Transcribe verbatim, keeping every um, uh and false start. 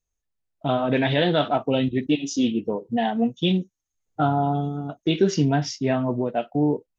Uh, dan akhirnya tetap aku lanjutin sih gitu. Nah mungkin uh, itu sih Mas yang ngebuat aku